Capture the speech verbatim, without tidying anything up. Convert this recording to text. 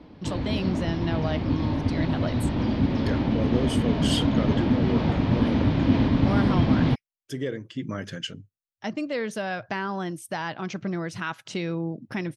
things and they're like, mm, deer in headlights. Yeah, well, those folks got to do more work, more homework. More homework. To get and keep my attention. I think there's a balance that entrepreneurs have to kind of